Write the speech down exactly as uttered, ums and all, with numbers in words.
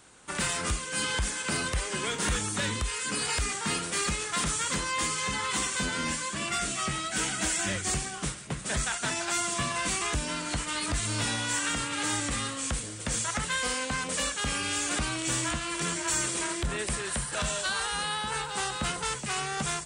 This is so